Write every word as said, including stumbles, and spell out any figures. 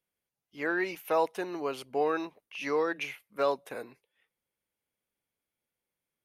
Yuri Felton was born George Velten.